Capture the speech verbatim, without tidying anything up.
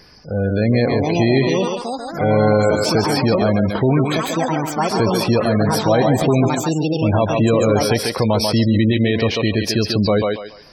Äh, Länge, okay. Äh, setze hier einen Punkt, setze hier einen zweiten Punkt und habe hier äh, sechs Komma sieben Millimeter steht jetzt hier zum Beispiel.